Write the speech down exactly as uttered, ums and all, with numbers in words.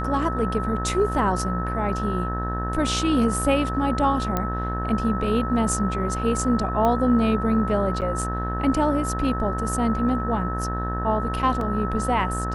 gladly give her two thousand, cried he, for she has saved my daughter. And he bade messengers hasten to all the neighboring villages, and tell his people to send him at once all the cattle he possessed.